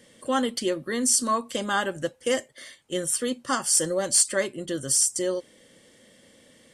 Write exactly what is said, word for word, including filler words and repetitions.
A quantity of green smoke came out of the pit in three puffs and went straight into the still